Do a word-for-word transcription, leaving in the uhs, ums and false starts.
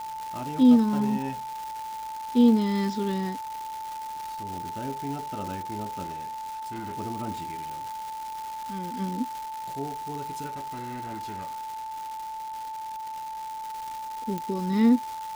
あれよかったね。いいねそれ。そうで大学になったら大学になったで普通にどこでもランチ行けるじゃん。うんうん。高校だけ辛かったねランチが。高校ね。